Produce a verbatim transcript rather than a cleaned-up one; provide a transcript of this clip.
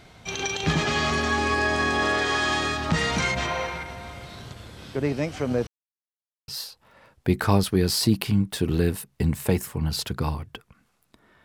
Good evening from the... Because we are seeking to live in faithfulness to God.